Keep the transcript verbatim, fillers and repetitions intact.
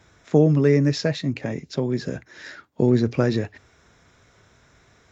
formally in this session, Kate. It's always a always a pleasure.